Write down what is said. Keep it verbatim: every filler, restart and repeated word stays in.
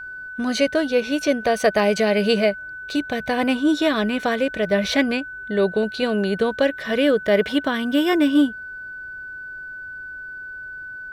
मुझे तो यही चिंता सताए जा रही है कि पता नहीं ये आने वाले प्रदर्शन में लोगों की उम्मीदों पर खरे उतर भी पाएंगे या नहीं।